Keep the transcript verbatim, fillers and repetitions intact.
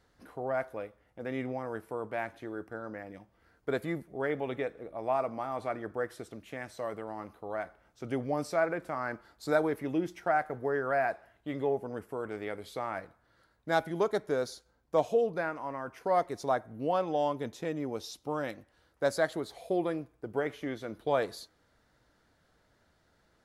correctly, and then you'd want to refer back to your repair manual. But if you were able to get a lot of miles out of your brake system, chances are they're on correct. So do one side at a time, so that way if you lose track of where you're at, you can go over and refer to the other side. Now if you look at this, the hold down on our truck, it's like one long continuous spring. That's actually what's holding the brake shoes in place.